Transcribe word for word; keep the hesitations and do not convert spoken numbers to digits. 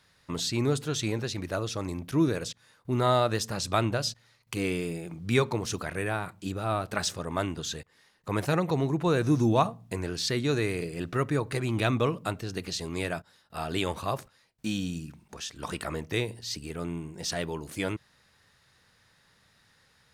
Si nuestros siguientes invitados son Intruders, una de estas bandas que vio como su carrera iba transformándose. Comenzaron como un grupo de doo-wah en el sello del propio Kevin Gamble antes de que se uniera a Leon Huff y, pues lógicamente, siguieron esa evolución.